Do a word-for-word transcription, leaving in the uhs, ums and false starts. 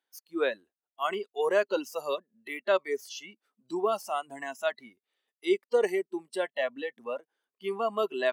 SQL आणि ओरॅकलसह डेटाबेसशी दुवा सांधण्यासाठी एकतर हे तुमच्या टॅब्लेटवर किंवा मग लॅपटॉप